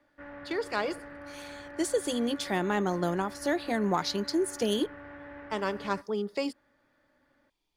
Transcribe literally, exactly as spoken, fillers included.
Cheers, guys. This is Amy Trim. I'm a loan officer here in Washington State. And I'm Kathleen Face.